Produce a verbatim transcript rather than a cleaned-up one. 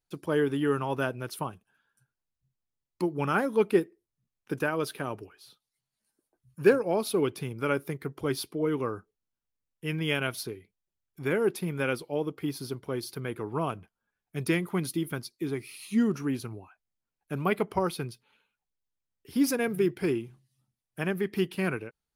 to player of the year and all that, and that's fine. But when I look at the Dallas Cowboys, they're also a team that I think could play spoiler in the N F C. They're a team that has all the pieces in place to make a run. And Dan Quinn's defense is a huge reason why. And Micah Parsons, he's an M V P, an M V P candidate.